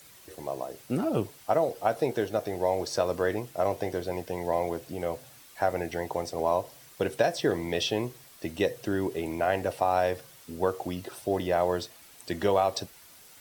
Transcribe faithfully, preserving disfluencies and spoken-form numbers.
for my life. No. I don't, I think there's nothing wrong with celebrating. I don't think there's anything wrong with, you know, having a drink once in a while. But if that's your mission, to get through a nine to five work week, forty hours, to go out to